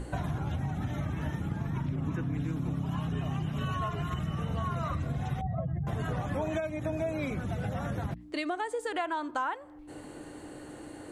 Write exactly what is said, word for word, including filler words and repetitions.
Tunggangi, tunggangi. Terima kasih sudah nonton.